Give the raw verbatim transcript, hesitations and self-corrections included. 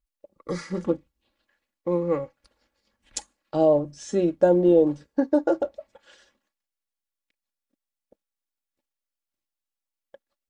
Ujú. Oh, sí, también.